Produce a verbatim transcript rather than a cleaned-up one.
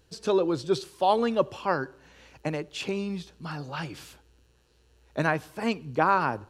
till it was just falling apart, and it changed my life. And I thank God